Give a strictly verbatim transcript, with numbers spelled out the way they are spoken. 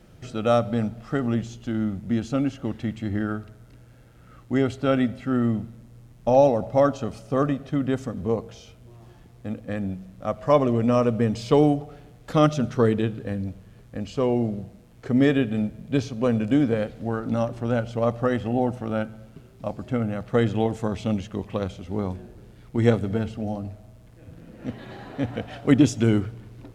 that I've been privileged to be a Sunday school teacher here, we have studied through all or parts of thirty-two different books. And, and I probably would not have been so concentrated and, and so committed and disciplined to do that were it not for that. So I praise the Lord for that opportunity. I praise the Lord for our Sunday school class as well. We have the best one. We just do.